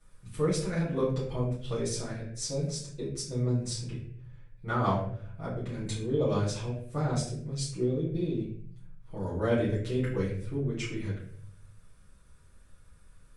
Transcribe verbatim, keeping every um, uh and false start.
First I had looked upon the place I had sensed its immensity. Now I began to realize how vast it must really be, for already the gateway through which we had